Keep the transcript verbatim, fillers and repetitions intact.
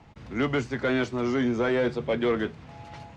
Любишь ты, конечно, жизнь за яйца подергать.